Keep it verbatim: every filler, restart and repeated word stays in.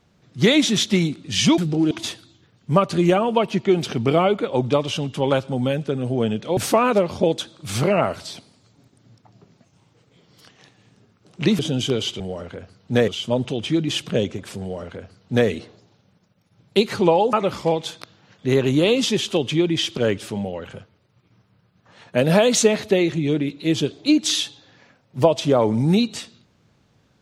Jezus die zoekt materiaal wat je kunt gebruiken. Ook dat is zo'n toiletmoment en dan hoor je het ook. Vader God vraagt. Lieve en zuster morgen. Nee, want tot jullie spreek ik vanmorgen. Nee. Ik geloof, Vader God, de Heer Jezus tot jullie spreekt vanmorgen. En hij zegt tegen jullie, is er iets wat jou niet